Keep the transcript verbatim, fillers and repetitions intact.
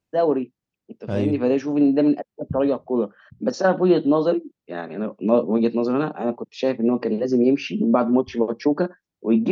دوري. انت فاهمني؟ ايوه. فده شوف ان ده من اسباب تراجع كولر. بس انا في وجهه نظري، يعني انا وجهه نظري انا انا كنت شايف ان هو كان لازم يمشي من بعد ماتش باتشوكا ويجي